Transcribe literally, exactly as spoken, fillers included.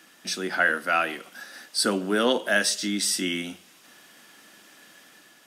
higher value. So will S G C